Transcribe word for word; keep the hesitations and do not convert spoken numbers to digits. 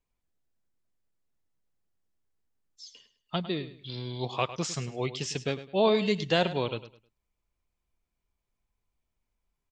Abi bu, haklısın. O ikisi be... O öyle gider bu arada.